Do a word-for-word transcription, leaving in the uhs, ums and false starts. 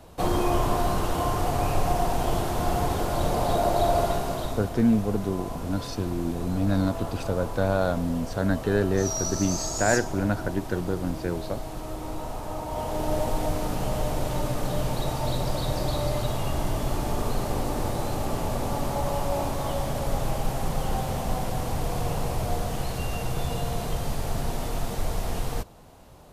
فكرتني برضو بنفس المهنة اللي أنا كنت اشتغلتها من سنة كده، اللي هي التدريس. أنت عارف إن أنا خريج تربية فرنساوي، صح؟